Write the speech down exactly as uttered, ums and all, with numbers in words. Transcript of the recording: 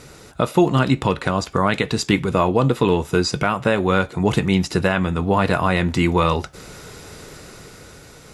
a fortnightly podcast where I get to speak with our wonderful authors about their work and what it means to them and the wider I M D world.